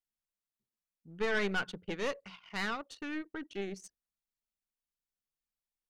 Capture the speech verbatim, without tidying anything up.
very much a pivot, how to reduce